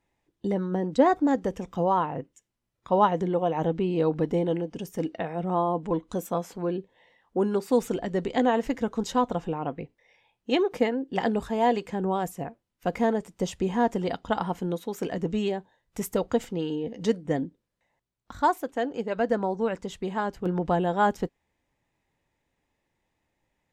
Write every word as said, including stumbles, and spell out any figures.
لما جاءت مادة القواعد قواعد اللغة العربية وبدينا ندرس الإعراب والقصص وال... والنصوص الأدبي، أنا على فكرة كنت شاطرة في العربي، يمكن لأنه خيالي كان واسع، فكانت التشبيهات اللي أقرأها في النصوص الأدبية تستوقفني جدا، خاصة إذا بدأ موضوع التشبيهات والمبالغات في